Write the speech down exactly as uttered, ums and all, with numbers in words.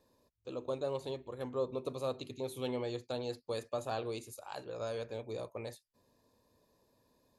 Te lo cuentan en un sueño, por ejemplo, ¿no te ha pasado a ti que tienes un sueño medio extraño y después pasa algo y dices, ah, es verdad, voy a tener cuidado con eso?